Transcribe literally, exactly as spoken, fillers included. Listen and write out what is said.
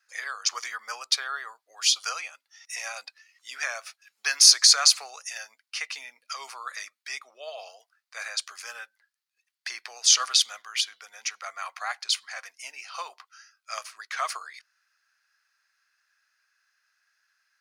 errors, whether you're military or, or civilian. And you have been successful in kicking over a big wall that has prevented people, service members who've been injured by malpractice, from having any hope of recovery.